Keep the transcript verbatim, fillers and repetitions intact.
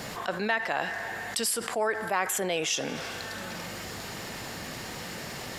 of Mecca to support vaccination.